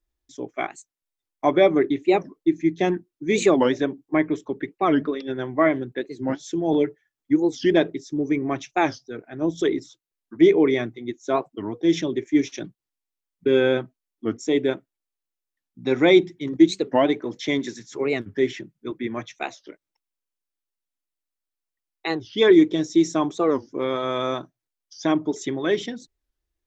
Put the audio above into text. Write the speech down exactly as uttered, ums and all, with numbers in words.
so fast. However, if you have, if you can visualize a microscopic particle in an environment that is much smaller, you will see that it's moving much faster, and also it's reorienting itself. The rotational diffusion, the let's say the the rate in which the particle changes its orientation will be much faster. And here you can see some sort of uh, sample simulations.